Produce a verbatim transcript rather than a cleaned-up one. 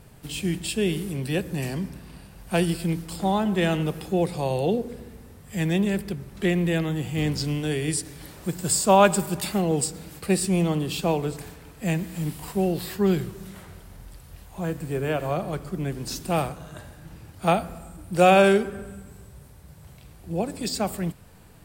Chu Chi in Vietnam, uh, you can climb down the porthole and then you have to bend down on your hands and knees with the sides of the tunnels pressing in on your shoulders and, and crawl through. I had to get out. I, I couldn't even start. Uh, though, what if you're suffering